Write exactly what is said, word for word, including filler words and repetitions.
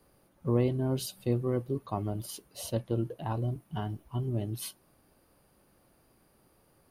Rayner's favorable comments settled Allen and Unwin's.